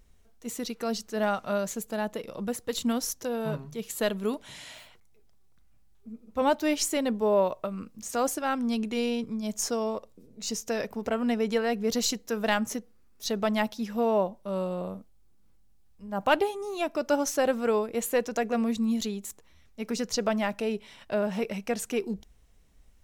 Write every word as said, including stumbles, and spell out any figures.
Ty jsi říkala, že teda uh, se staráte i o bezpečnost uh, hmm. těch serverů. Pamatuješ si, nebo um, stalo se vám někdy něco, že jste jako opravdu nevěděli, jak vyřešit v rámci třeba nějakého uh, napadení jako toho serveru, jestli je to takhle možný říct? Jakože třeba nějaký uh, hackerský útok?